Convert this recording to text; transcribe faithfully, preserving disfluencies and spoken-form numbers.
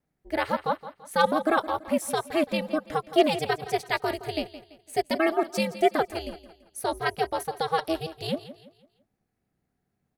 ଗ୍ରାହକ ସମଗ୍ର ଅଫିସ୍ ସଫେଇ ଟିମ୍‌କୁ ଠକି ନେଇଯିବାକୁ ଚେଷ୍ଟା କରିଥିଲେ, ସେତେବେଳେ ମୁଁ ଚିନ୍ତିତ ଥିଲି। ସୌଭାଗ୍ୟବଶତଃ ଏହି ଟିମ୍